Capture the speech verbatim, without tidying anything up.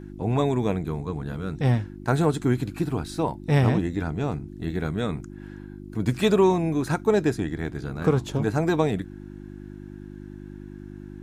엉망으로 가는 경우가 뭐냐면 예. 당신 어저께 왜 이렇게 늦게 들어왔어? 예. 라고 얘기를 하면 얘기를 하면 그럼 늦게 들어온 그 사건에 대해서 얘기를 해야 되잖아요. 그렇죠. 근데 상대방이